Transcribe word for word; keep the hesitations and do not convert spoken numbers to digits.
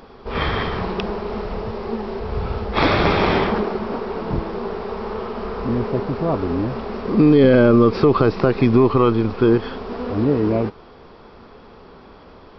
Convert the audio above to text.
Nie jest taki słaby, nie? Nie, no słuchaj, z takich dwóch rodzin tych... Nie, ja...